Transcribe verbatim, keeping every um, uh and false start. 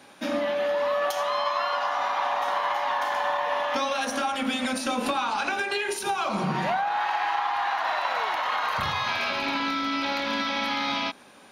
Don't let us down, you've been good so far. Another new song!